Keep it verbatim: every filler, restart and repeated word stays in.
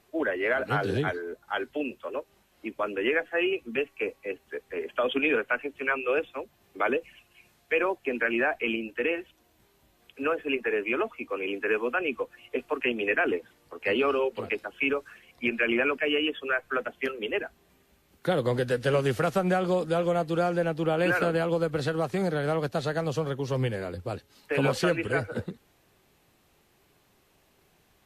locura llegar al, al, al punto, ¿no? Y cuando llegas ahí, ves que este, Estados Unidos está gestionando eso, ¿vale? Pero que en realidad el interés no es el interés biológico ni el interés botánico, es porque hay minerales, porque hay oro, porque hay zafiro, y en realidad lo que hay ahí es una explotación minera. Claro, con que te, te lo disfrazan de algo de algo natural, de naturaleza, claro, de algo de preservación, en realidad lo que están sacando son recursos minerales, vale. Te Como siempre.